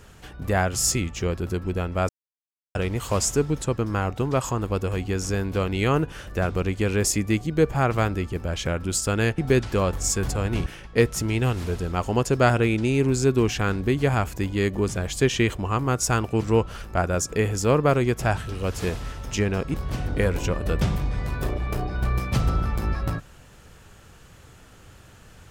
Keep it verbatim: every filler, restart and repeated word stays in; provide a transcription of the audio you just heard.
درسی جا داده بودند و از بحرینی خواسته بود تا به مردم و خانواده‌های زندانیان درباره رسیدگی به پرونده بشردوستانه به دادستانی اطمینان بده. مقامات بحرینی روز دوشنبه هفته گذشته شیخ محمد سنقور رو بعد از احضار برای تحقیقات جنایی ارجاع دادند.